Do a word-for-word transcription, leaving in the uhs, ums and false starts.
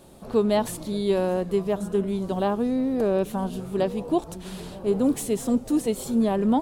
Commerce qui euh, déverse de l'huile dans la rue, enfin euh, je vous la fais courte, et donc ce sont tous ces signalements